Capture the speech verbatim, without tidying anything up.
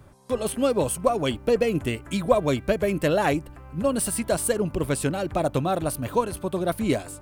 Con los nuevos Huawei P veinte y Huawei P veinte Lite, no necesitas ser un profesional para tomar las mejores fotografías.